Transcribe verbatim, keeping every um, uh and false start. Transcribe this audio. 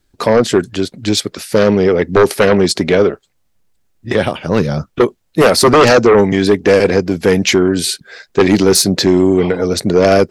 concert just just with the family, like both families together. Yeah, hell yeah. So, yeah, so they had their own music. Dad had the Ventures that he listened to, and I listened to that.